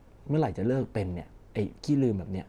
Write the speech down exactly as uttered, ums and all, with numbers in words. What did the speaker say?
เมื่อไหร่จะเลิกเป็นเนี่ยไอ้ขี้ลืมแบบเนี้ย